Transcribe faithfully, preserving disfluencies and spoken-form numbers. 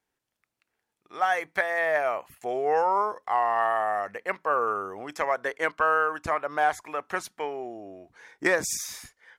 Light path four are the emperor. When we talk about the emperor, we talk about the masculine principle. Yes,